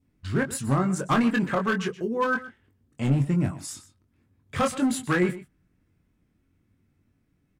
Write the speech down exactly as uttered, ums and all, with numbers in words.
drips, runs, uneven coverage, or anything else. Custom Spray